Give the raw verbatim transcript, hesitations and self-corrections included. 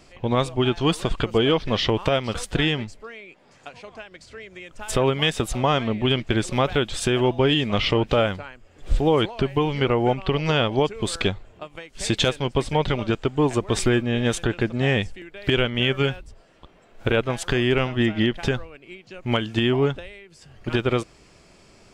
У нас будет выставка боев на Showtime Extreme. Целый месяц мая мы будем пересматривать все его бои на Showtime. Флойд, ты был в мировом турне, в отпуске. Сейчас мы посмотрим, где ты был за последние несколько дней. Пирамиды, рядом с Каиром в Египте, Мальдивы, где ты раз...